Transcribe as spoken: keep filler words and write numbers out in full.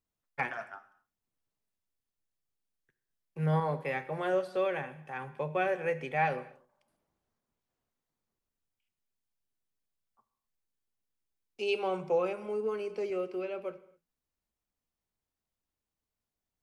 Ah, no, queda como a dos horas, está un poco retirado. Y Monpó es muy bonito, yo tuve la oportunidad.